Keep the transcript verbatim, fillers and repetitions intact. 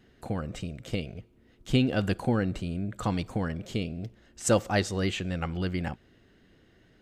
Quarantine king. King of the quarantine. Call me Quarantine King. Self-isolation and I'm living out.